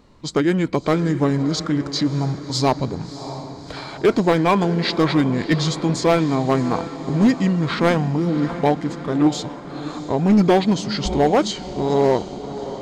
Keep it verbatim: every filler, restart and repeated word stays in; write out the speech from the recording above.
Состояние тотальной войны с коллективным Западом. Это война на уничтожение, экзистенциальная война. Мы им мешаем, мы у них палки в колесах. Мы не должны существовать,